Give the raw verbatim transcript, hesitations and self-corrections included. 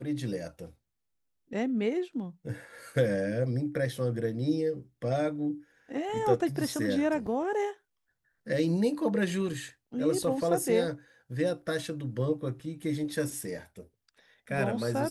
predileta. É mesmo? É, me empresta uma graninha, pago É, e ela tá tá tudo emprestando dinheiro certo. agora, é? É, e nem cobra juros. Ela Ih, só bom fala assim: saber. ah, vê a taxa do banco aqui que a gente acerta. Cara, Bom mas